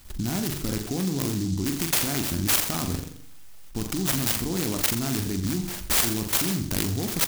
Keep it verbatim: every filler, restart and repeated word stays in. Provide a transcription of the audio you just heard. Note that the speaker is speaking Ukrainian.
Навіть переконували любити чай замість кави. Потужна зброя в арсеналі грибів – псилоцин та його